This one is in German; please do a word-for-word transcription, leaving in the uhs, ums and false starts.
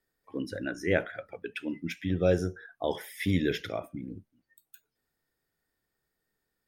aufgrund seiner sehr körperbetonten Spielweise auch viele Strafminuten.